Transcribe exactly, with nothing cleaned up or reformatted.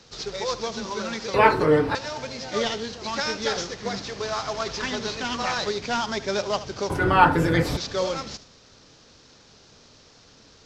Yeah, just point of view. You can't ask the question without waiting for the reply. But you can't make a little off-the-cuff remark as if it's just going...